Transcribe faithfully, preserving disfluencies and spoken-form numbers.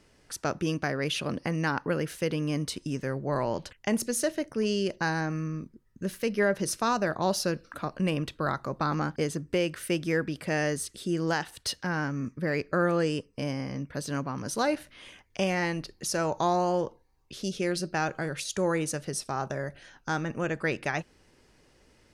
about being biracial and, and not really fitting into either world. And specifically, um, the figure of his father, also called, named Barack Obama, is a big figure because he left um, very early in President Obama's life. And so all he hears about are stories of his father um, and what a great guy.